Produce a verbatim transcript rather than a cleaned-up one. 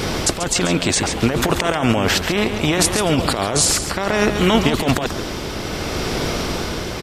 spațiile închise. Nepurtarea măștii este un caz care nu e compatibil.